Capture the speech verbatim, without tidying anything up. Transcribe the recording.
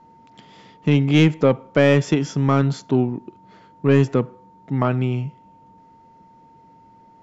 he gave the pair six months to raise the money